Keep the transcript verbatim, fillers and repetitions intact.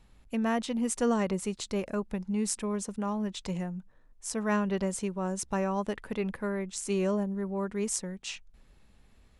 Imagine his delight as each day opened new stores of knowledge to him, surrounded as he was by all that could encourage zeal and reward research.